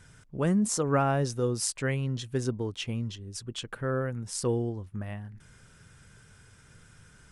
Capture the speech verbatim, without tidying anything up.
Whence arise those strange visible changes which occur in the soul of man?